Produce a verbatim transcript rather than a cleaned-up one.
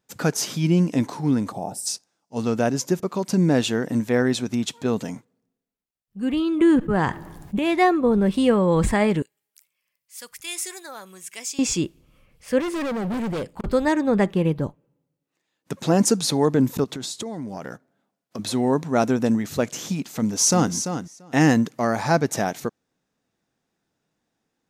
cuts heating and cooling costs, although that is difficult to measure and varies with each building. グリーンルーフは冷暖房の費用を抑える。測定するのは難しいし、それぞれのビルで異なるのだけれど。The plants absorb and filter storm water, absorb rather than reflect heat from the sun, and are a habitat for